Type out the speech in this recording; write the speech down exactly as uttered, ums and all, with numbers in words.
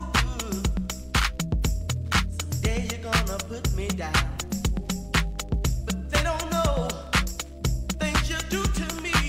Someday you're gonna put me down.